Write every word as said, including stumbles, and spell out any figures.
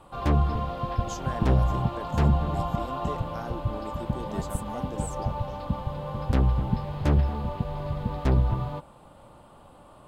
Es una delegación perteneciente al municipio de San Juan de los Lagos.